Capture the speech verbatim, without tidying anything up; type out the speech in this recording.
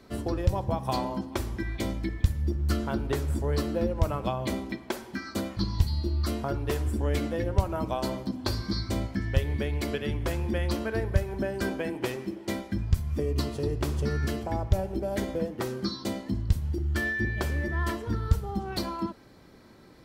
Full him up a car, and them friend they run and go, and them friend they run and go. Bang bang bang bang bang bang bang bang bang bang. Hey D J D J D J bang bang bang.